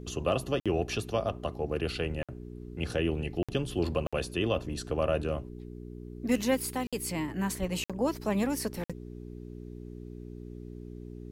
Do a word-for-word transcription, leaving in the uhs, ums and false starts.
государства и общества от такого решения. Михаил Никулкин, служба новостей Латвийского радио. Бюджет столицы на следующий год планируется утверждать